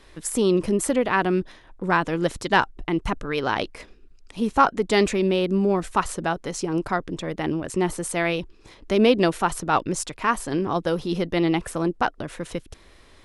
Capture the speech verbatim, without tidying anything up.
scene considered Adam rather lifted up and peppery-like. He thought the gentry made more fuss about this young carpenter than was necessary. They made no fuss about Mister Casson, although he had been an excellent butler for fifty